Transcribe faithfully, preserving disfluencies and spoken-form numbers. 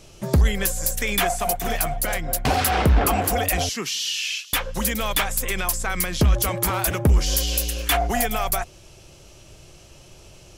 Greenest and stainless, I'ma pull it and bang. I'ma pull it and shush. What you know about sitting outside, man? Shot jump out of the bush. What you know about